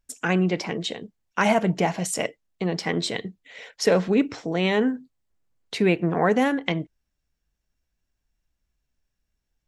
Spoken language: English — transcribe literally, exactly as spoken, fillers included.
I need attention. I have a deficit in attention. So if we plan to ignore them and